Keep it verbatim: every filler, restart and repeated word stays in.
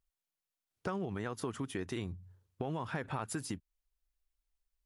当我们要做出决定，往往害怕自己